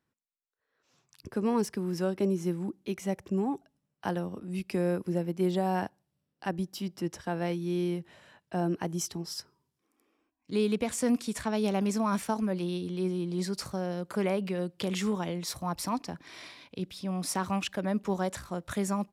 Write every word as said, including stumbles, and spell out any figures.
Comment est-ce que vous organisez-vous exactement? Alors, vu que vous avez déjà habitude de travailler, hem, à distance? Les les personnes qui travaillent à la maison informent les les les autres, heu, collègues, heu, quel jour elles seront absentes et puis on s'arrange quand même pour être présente